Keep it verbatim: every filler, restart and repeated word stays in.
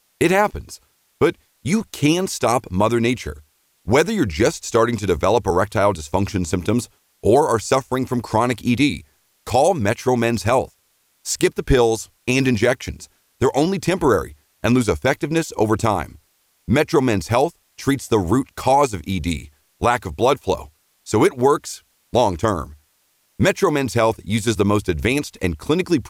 It happens. But you can stop Mother Nature. Whether you're just starting to develop erectile dysfunction symptoms or are suffering from chronic E D, call Metro Men's Health. Skip the pills and injections. They're only temporary and lose effectiveness over time. Metro Men's Health treats the root cause of E D, lack of blood flow, so it works long term. Metro Men's Health uses the most advanced and clinically